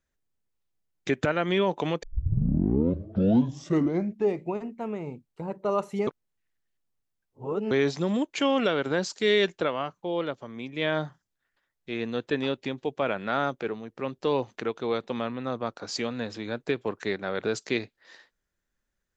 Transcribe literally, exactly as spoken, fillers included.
¿Qué tal, amigo? ¿Cómo te... Excelente, cuéntame, ¿qué has estado haciendo? Oh, Pues no mucho, la verdad es que el trabajo, la familia, eh, no he tenido tiempo para nada, pero muy pronto creo que voy a tomarme unas vacaciones, fíjate, porque la verdad es que